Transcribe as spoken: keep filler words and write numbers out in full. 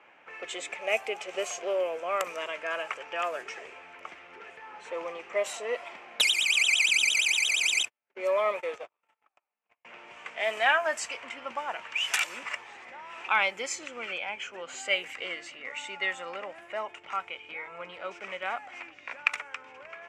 which is connected to this little alarm that I got at the Dollar Tree. So when you press it, the alarm goes off. And now let's get into the bottom, shall we? Alright, this is where the actual safe is here. See, there's a little felt pocket here, and when you open it up,